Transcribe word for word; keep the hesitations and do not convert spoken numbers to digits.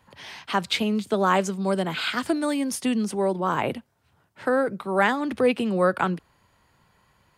have changed the lives of more than a half a million students worldwide. Her groundbreaking work on